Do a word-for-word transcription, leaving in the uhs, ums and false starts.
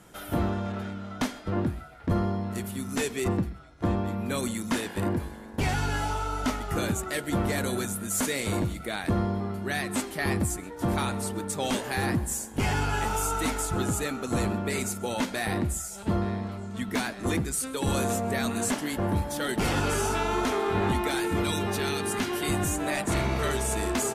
If you live it, you know you live it. Because every ghetto is the same. You got rats, cats, and cops with tall hats, and sticks resembling baseball bats. You got liquor stores down the street from churches. You got no jobs and kids snatching purses.